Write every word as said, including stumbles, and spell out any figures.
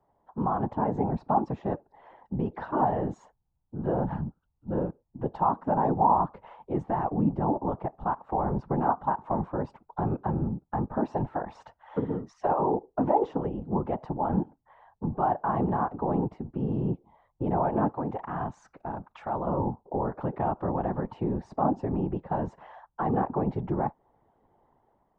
monetizing or sponsorship, because the the the talk that I walk is that we don't look at platforms. We're not platform first. I'm I'm I'm person first. Mm-hmm. So eventually we'll get to one, but I'm not going to be, you know, I'm not going to ask uh, Trello or ClickUp or whatever to sponsor me, because I'm not going to direct